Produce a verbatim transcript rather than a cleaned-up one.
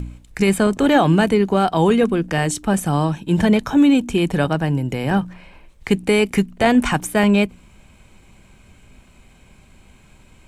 그래서 또래 엄마들과 어울려 볼까 싶어서 인터넷 커뮤니티에 들어가 봤는데요. 그때 극단 밥상에